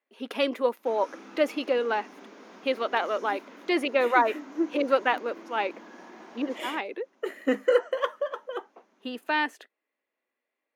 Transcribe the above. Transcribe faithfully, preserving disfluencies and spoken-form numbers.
he came to a fork. Does he go left? Here's what that looked like. Does he go right? Here's what that looks like. You decide. He first